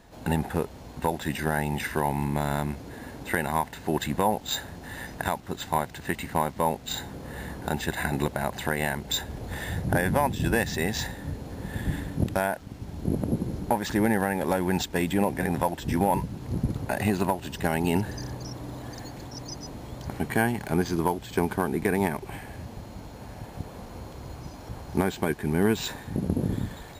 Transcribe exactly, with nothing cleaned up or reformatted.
an input voltage range from um, three and a half to forty volts, outputs five to fifty-five volts, and should handle about three amps. Now, the advantage of this is that obviously when you're running at low wind speed you're not getting the voltage you want. Uh, here's the voltage going in, okay, and this is the voltage I'm currently getting out. No smoke and mirrors,